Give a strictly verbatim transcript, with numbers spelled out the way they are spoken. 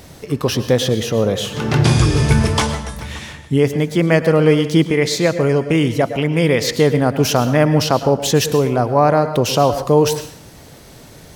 είκοσι τέσσερις ώρες. Η Εθνική Μετεωρολογική Υπηρεσία προειδοποιεί για πλημμύρες και δυνατούς ανέμους απόψε στο Ιλαγουάρα, το South Coast